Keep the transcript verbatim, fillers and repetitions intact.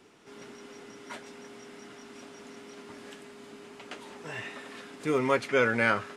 Doing much better now.